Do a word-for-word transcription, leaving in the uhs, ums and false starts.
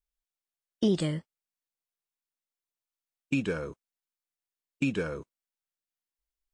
Edo. Edo. Edo.